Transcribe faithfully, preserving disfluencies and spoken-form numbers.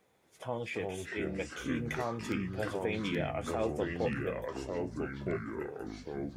Townships in McKean County, Pennsylvania are south of Polk Hill.